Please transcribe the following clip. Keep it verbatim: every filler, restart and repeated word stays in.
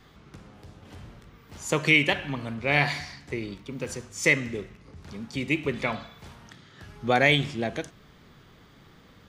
Sau khi tách màn hình ra thì chúng ta sẽ xem được những chi tiết bên trong. Và đây là các